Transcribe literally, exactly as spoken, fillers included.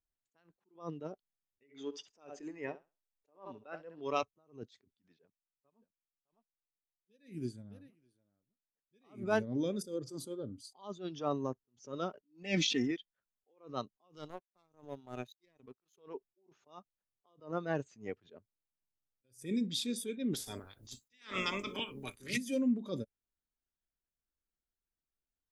Sen kurbanda egzotik tatilini yap. Tamam mı? Ben de Muratlarla çıkıp gideceğim. Tamam. Nereye gideceksin abi? Nereye gideceksin abi? Nereye Abi ben gideceksin? Allah'ını seversen söyler misin? az önce anlattım sana. Nevşehir, oradan Adana, Kahramanmaraş, Diyarbakır, sonra Urfa, Adana, Mersin yapacağım. Senin bir şey söyleyeyim mi sana? Ciddi anlamda bu bak vizyonun bu kadar.